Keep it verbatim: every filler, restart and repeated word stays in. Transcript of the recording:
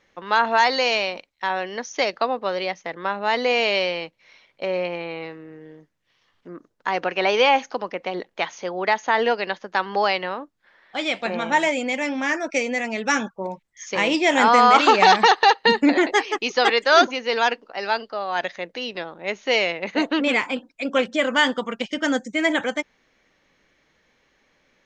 Más vale, a ver, no sé, ¿cómo podría ser? Más vale, em, mm, ay, porque la idea es como que te, te aseguras algo que no está tan bueno. Oye, pues más eh, vale dinero en mano que dinero en el banco. Ahí sí. yo lo Oh. entendería. Y sobre todo si es el, bar- el banco argentino, ese. Eh, Mira, en, en cualquier banco, porque es que cuando tú tienes la plata